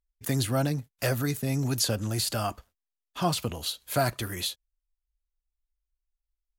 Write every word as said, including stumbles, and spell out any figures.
things running, everything would suddenly stop. Hospitals, factories,